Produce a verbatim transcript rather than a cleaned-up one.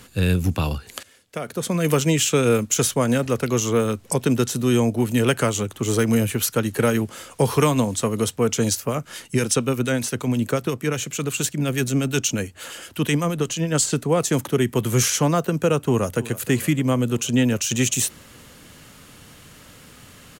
w upałach. Tak, to są najważniejsze przesłania, dlatego że o tym decydują głównie lekarze, którzy zajmują się w skali kraju ochroną całego społeczeństwa i R C B, wydając te komunikaty, opiera się przede wszystkim na wiedzy medycznej. Tutaj mamy do czynienia z sytuacją, w której podwyższona temperatura, tak jak w tej chwili mamy do czynienia trzydzieści